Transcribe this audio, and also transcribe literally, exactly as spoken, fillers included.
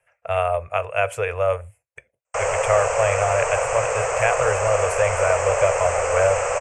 Um, I absolutely love the guitar playing on it. That's one, the Tatler is one of those things I look up on the web